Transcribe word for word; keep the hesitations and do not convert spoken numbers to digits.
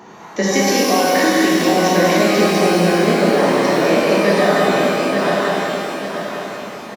The city of Kufi is located in the riverland of Ebadani.